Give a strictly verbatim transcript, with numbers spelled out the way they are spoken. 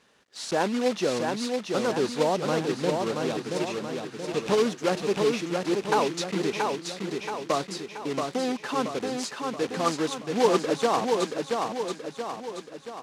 Samuel Jones, Samuel Jones another broad-minded member of the opposition, proposed ratification without conditions, but in full confidence that Congress would adopt.